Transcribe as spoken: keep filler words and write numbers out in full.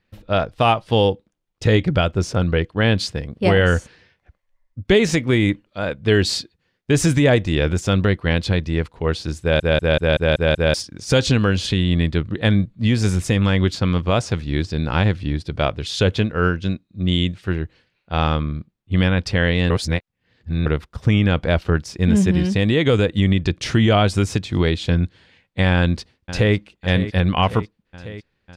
uh, thoughtful take about the Sunbreak Ranch thing, yes. where basically uh, there's this is the idea. The Sunbreak Ranch idea, of course, is that that that that that, that that's such an emergency you need to, and uses the same language some of us have used and I have used about there's such an urgent need for um, humanitarian sort of cleanup efforts in the mm-hmm. city of San Diego that you need to triage the situation and take and take, and offer take, take,